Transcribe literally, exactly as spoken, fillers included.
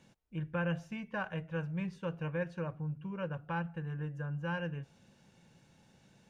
Il parassita è trasmesso attraverso la puntura da parte delle zanzare del